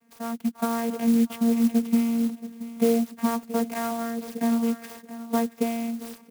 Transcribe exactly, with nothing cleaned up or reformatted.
Occupied any community, days, Catholic hours, and weeks, like days.